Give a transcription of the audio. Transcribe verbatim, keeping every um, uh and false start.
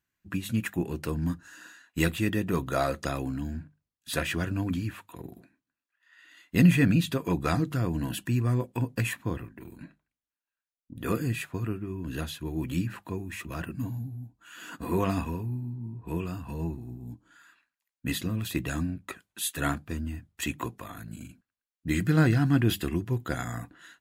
Písničku o tom, jak jede do Galtownu za švarnou dívkou. Jenže místo o Galtownu zpíval o Ashfordu. Do Ashfordu za svou dívkou švarnou, hola hou, hola hou, myslel si Dank strápeně při kopání. Když byla jáma dost hluboká,